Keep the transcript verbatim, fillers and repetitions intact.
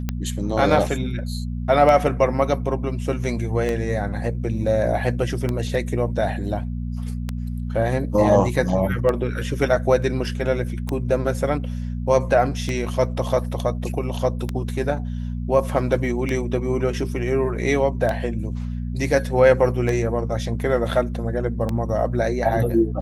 مش من النوع ده، انا لا في ال... خالص. انا بقى في البرمجه بروبلم سولفنج هوايه ليه، يعني احب ال... احب اشوف المشاكل وابدا احلها. فاهم يعني، دي اه كانت اه. هواية برضو، اشوف الاكواد المشكله اللي في الكود ده مثلا، وابدا امشي خط خط خط كل خط كود كده، وافهم ده بيقول ايه وده بيقول ايه، واشوف الايرور ايه وابدا احله. دي كانت هوايه برضو ليا برضو، عشان كده دخلت مجال البرمجه قبل اي حاجه.